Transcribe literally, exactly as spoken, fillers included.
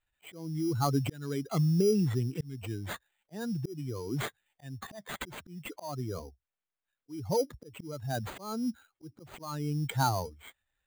shown you how to generate amazing images and videos and text-to-speech audio. We hope that you have had fun with the flying cows.